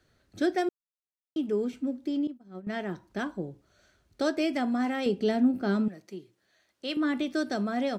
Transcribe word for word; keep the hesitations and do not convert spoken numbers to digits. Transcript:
જો તમે દોષ મુક્તિની ભાવના રાખતા હો તો તે તમારા એકલાનું કામ નથી. એ માટે તો તમારે